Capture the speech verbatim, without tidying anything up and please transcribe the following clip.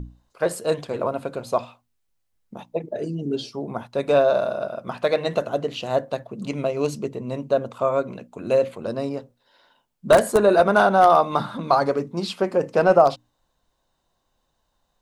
بريس انتري لو انا فاكر صح. محتاجه اي مشروع، محتاجه محتاجه ان انت تعدل شهادتك وتجيب ما يثبت ان انت متخرج من الكليه الفلانيه. بس للامانه انا ما ما عجبتنيش فكره كندا.